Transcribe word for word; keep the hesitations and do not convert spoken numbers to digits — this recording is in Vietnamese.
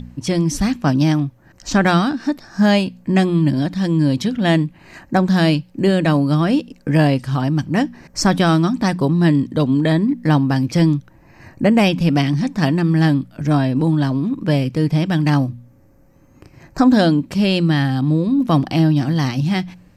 chân sát vào nhau. Sau đó hít hơi nâng nửa thân người trước lên, đồng thời đưa đầu gối rời khỏi mặt đất, sao cho ngón tay của mình đụng đến lòng bàn chân. Đến đây thì bạn hít thở năm lần rồi buông lỏng về tư thế ban đầu. Thông thường khi mà muốn vòng eo nhỏ lại ha,